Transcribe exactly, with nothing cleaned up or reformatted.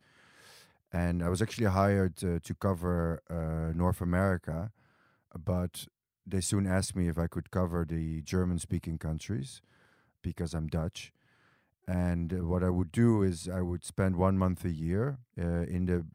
And I was actually hired uh, to cover uh, North America, but they soon asked me if I could cover the German-speaking countries because I'm Dutch. And uh, what I would do is I would spend one month a year uh, in the